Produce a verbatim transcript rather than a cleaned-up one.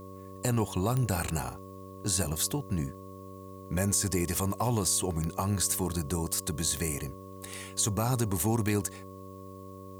En nog lang daarna, zelfs tot nu. Mensen deden van alles om hun angst voor de dood te bezweren. Ze baden bijvoorbeeld